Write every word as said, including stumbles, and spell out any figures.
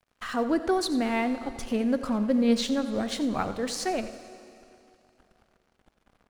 How would those men obtain the combination of Russian Wilder's safe?